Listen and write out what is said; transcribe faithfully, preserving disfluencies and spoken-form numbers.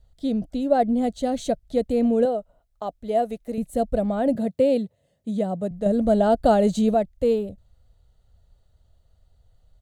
किंमती वाढण्याच्या शक्यतेमुळं आपल्या विक्रीचं प्रमाण घटेल याबद्दल मला काळजी वाटते.